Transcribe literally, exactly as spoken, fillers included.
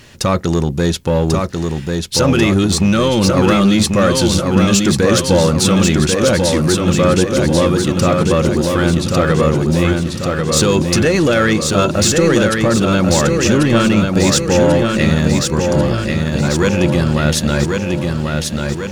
Talked a little baseball with Talked a little baseball. somebody who's known somebody around these parts as Mister Baseball in so many respects. You've written about it, you love it, you talk about it with friends, you talk about it with me. So today, Larry, uh, a story that's part of the memoir, Giuliani, Baseball, and Brooklyn. And I read it again last night. Read it again last night.